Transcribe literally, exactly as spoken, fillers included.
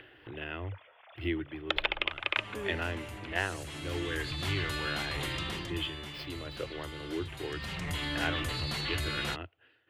now, he would be losing his mind. And I'm now nowhere near where I envision and see myself, where I'm going to work towards. And I don't know if I'm going to get there or not.